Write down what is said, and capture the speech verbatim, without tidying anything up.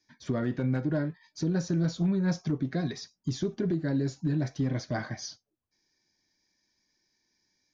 Su hábitat natural son las selvas húmedas tropicales y subtropicales de las tierras bajas.